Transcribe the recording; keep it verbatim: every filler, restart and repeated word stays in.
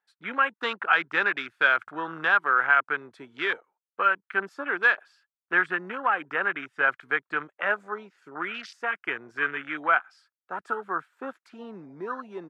You might think identity theft will never happen to you, but consider this. There's a new identity theft victim every three seconds in the U S. That's over fifteen million